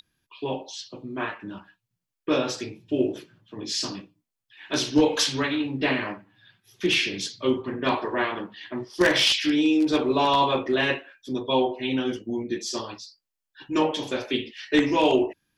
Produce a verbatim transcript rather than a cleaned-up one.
clots of magma bursting forth from its summit. As rocks rained down, fissures opened up around them, and fresh streams of lava bled from the volcano's wounded sides. Knocked off their feet, they rolled